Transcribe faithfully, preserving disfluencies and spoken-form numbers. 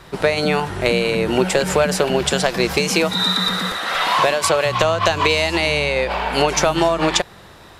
Empeño, eh, mucho esfuerzo, mucho sacrificio, pero sobre todo también eh, mucho amor, mucha